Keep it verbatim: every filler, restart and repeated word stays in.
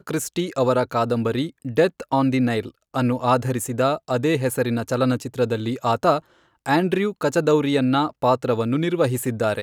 Christie ಅವರ ಕಾದಂಬರಿ death on the Nile ಅನ್ನು ಆಧರಿಸಿದ ಅದೇ ಹೆಸರಿನ ಚಲನಚಿತ್ರದಲ್ಲಿ ಆತ ಆಂಡ್ರ್ಯೂ ಕಚದೌರಿಯನ್ನ ಪಾತ್ರವನ್ನು ನಿರ್ವಹಿಸಿದ್ದಾರೆ.